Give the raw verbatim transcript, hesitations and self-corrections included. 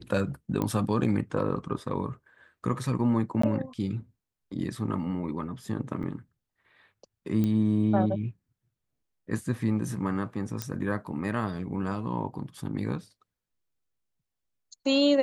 mitad de un sabor y mitad de otro sabor. Creo que es algo muy común Oh, aquí y es una muy buena opción también. padre. ¿Y este fin de semana piensas salir a comer a algún lado o con tus amigas? Sí,